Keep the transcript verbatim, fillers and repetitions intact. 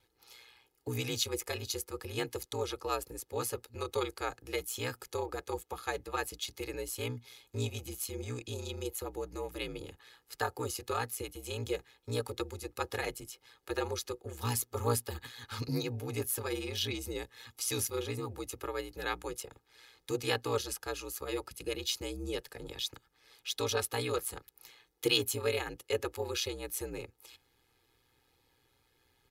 Увеличивать количество клиентов тоже классный способ, но только для тех, кто готов пахать двадцать четыре на семь, не видеть семью и не иметь свободного времени. В такой ситуации эти деньги некуда будет потратить, потому что у вас просто не будет своей жизни. Всю свою жизнь вы будете проводить на работе. Тут я тоже скажу свое категоричное «нет», конечно. Что же остается? Третий вариант – это повышение цены.